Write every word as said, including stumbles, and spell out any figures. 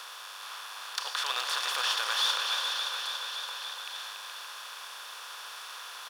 Och från den trettioförsta versen.